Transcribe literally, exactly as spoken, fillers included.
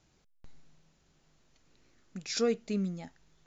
джой ты меня